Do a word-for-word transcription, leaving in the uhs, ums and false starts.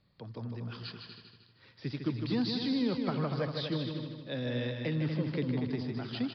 pendant des marchés. C'est que bien sûr, par leurs actions, euh, elles ne font qu'alimenter ces marchés,